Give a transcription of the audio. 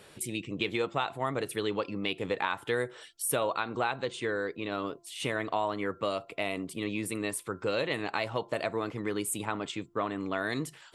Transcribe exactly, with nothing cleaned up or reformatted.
T V can give you a platform, but it's really what you make of it after. So I'm glad that you're, you know, sharing all in your book and, you know, using this for good. And I hope that everyone can really see how much you've grown and learned.